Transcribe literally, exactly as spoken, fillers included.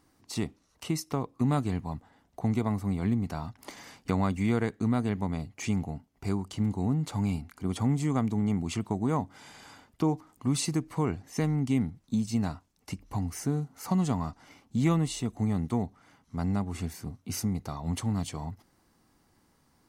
즉 키스 더 음악 앨범 공개방송이 열립니다. 영화 유열의 음악 앨범의 주인공 배우 김고은, 정혜인 그리고 정지우 감독님 모실 거고요. 또 루시드 폴, 샘 김, 이진아, 딕펑스, 선우정아, 이현우 씨의 공연도 만나보실 수 있습니다. 엄청나죠.